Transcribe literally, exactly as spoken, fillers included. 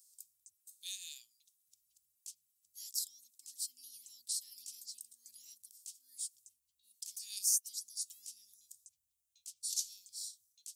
Bam. That's all the parts I need. How exciting as you would have the first test. Use this terminal. Space.